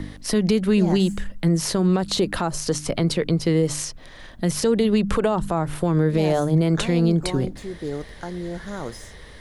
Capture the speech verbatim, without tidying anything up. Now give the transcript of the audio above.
So did we yes. weep, and so much it cost us to enter into this, and so did we put off our former veil yes, in entering into it. I am going to build a new house.